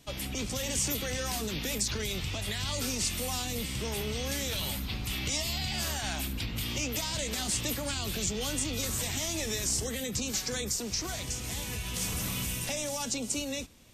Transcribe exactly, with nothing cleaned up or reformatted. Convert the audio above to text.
He played a superhero on the big screen, but now he's flying for real. Yeah! He got it. Now stick around, because once he gets the hang of this, we're going to teach Drake some tricks. Hey, you're watching Team Nick.